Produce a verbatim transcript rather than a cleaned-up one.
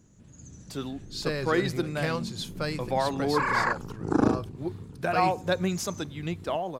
to, to praise the name of our Lord God. That, all, that means something unique to all of us.